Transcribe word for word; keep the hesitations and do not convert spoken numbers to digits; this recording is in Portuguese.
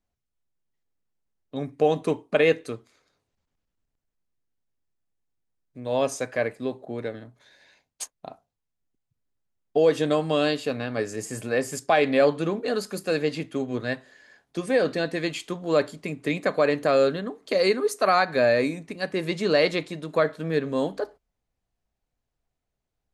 Um ponto preto. Nossa, cara, que loucura, meu. Ah, hoje não mancha, né? Mas esses, esses painel duram menos que os T V de tubo, né? Tu vê, eu tenho uma T V de tubo aqui, tem trinta, quarenta anos e não quer, e não estraga. Aí tem a T V de L E D aqui do quarto do meu irmão, tá